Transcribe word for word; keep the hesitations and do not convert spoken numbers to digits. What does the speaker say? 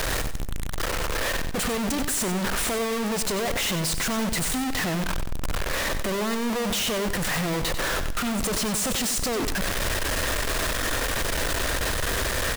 But when Dixon, following his directions, tried to feed her, the languid shake of head proved that in such a state